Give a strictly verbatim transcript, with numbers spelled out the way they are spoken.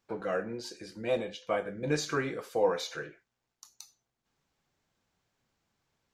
Gardens is managed by the Ministry of Forestry.